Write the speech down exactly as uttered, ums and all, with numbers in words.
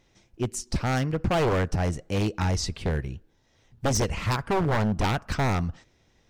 It's time to prioritize A I security. Visit HackerOne dot com